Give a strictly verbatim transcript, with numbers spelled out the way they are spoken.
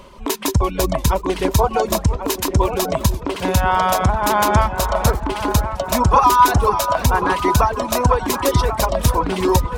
Follow me, I go there, follow you, follow me. Yeah. You bad, and I dey bad the way you dey shake up for me.